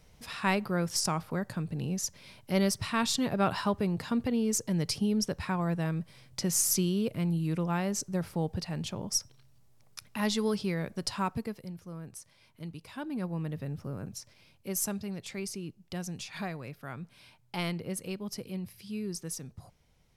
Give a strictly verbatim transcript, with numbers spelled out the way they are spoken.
high-growth software companies and is passionate about helping companies and the teams that power them to see and utilize their full potentials. As you will hear, the topic of influence and becoming a woman of influence is something that Tracy doesn't shy away from and is able to infuse this important